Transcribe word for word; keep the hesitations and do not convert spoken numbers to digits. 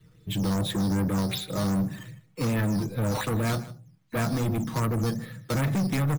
adults, younger adults, um, and uh, so that that may be part of it. But I think the other